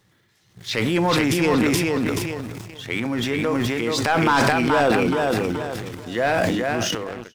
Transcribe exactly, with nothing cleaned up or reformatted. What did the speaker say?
Seguimos, seguimos diciendo, diciendo, seguimos diciendo que está maquillado, ya, ya, incluso.